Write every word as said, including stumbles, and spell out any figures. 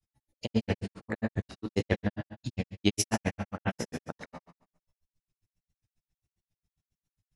Ella descubre la virtud eterna y empieza a enamorarse del patrón.